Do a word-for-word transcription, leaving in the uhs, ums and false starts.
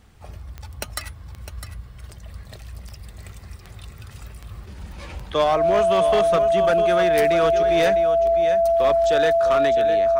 तो ऑलमोस्ट दोस्तों सब्जी बन के भाई रेडी हो चुकी है, तो अब चले खाने के लिए।